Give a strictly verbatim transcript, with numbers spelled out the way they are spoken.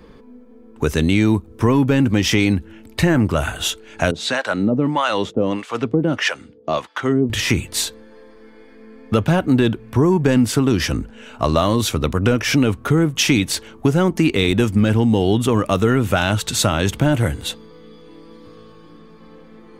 With the new Pro-Bend machine, Tamglass has set another milestone for the production of curved sheets. The patented Pro-Bend solution allows for the production of curved sheets without the aid of metal molds or other vast-sized patterns.